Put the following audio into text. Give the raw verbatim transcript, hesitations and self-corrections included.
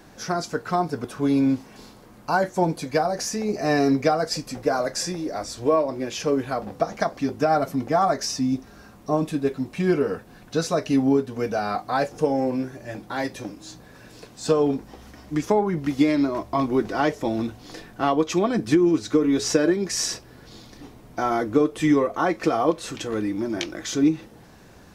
transfer content between iPhone to Galaxy and Galaxy to Galaxy as well. I'm going to show you how to back up your data from Galaxy onto the computer, just like you would with uh, iPhone and iTunes. So before we begin on with iPhone, uh, what you want to do is go to your settings, uh, go to your iCloud, which I already mentioned actually,